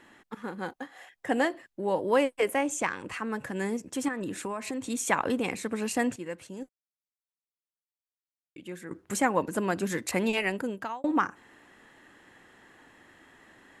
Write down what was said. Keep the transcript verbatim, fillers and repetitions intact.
可能我我也在想，他们可能就像你说，身体小一点，是不是身体的平就是不像我们这么就是成年人更高嘛？